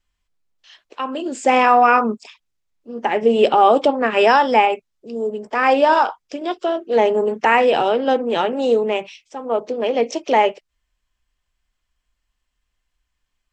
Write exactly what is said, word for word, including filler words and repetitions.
Ông biết làm sao không? Ừ, tại vì ở trong này á là người miền Tây á, thứ nhất á là người miền Tây ở lên ở nhiều nè, xong rồi tôi nghĩ là chắc là